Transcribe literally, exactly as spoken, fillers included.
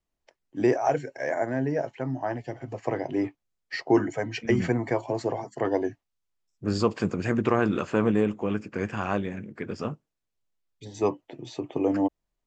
ليه؟ عارف يعني انا ليا افلام معينه كده بحب اتفرج عليه، مش كله فاهم، مش اي مم. فيلم كده خلاص اروح اتفرج عليه. بالظبط، انت بتحب تروح الافلام اللي هي الكواليتي بتاعتها عاليه يعني كده، صح؟ بالظبط بالظبط، الله ينور.